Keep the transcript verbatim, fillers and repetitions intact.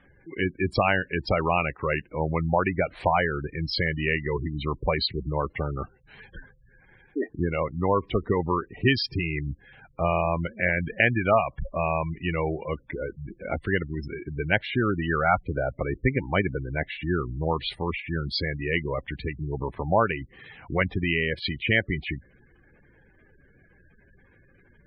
It, it's it's ironic, right? Uh, when Marty got fired in San Diego, he was replaced with Norv Turner. Yeah. You know, Norv took over his team um, and ended up, um, you know, uh, I forget if it was the next year or the year after that, but I think it might have been the next year. Norv's first year in San Diego after taking over for Marty went to the A F C Championship.